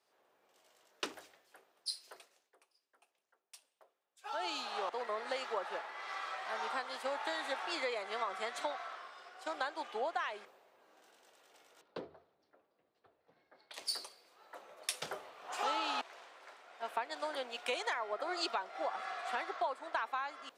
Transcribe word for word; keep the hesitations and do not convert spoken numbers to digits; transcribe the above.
哎呦，都能勒过去。啊，你看这球真是闭着眼睛往前冲，球难度多大一！哎，啊，樊振东就你给哪儿我都是一板过，全是爆冲大发力。